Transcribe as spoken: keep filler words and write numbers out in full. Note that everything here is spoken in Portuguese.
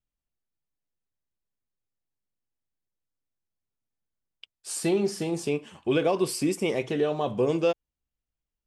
Sim, sim, sim. O legal do System é que ele é uma banda